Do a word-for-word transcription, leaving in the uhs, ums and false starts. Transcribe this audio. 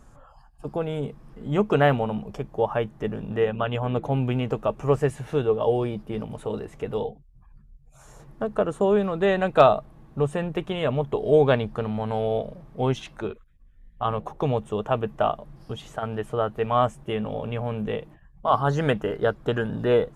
そこに良くないものも結構入ってるんで、まあ日本のコンビニとかプロセスフードが多いっていうのもそうですけど、だからそういうので、なんか路線的にはもっとオーガニックのものを美味しく、あの穀物を食べた牛さんで育てますっていうのを日本で、まあ、初めてやってるんで、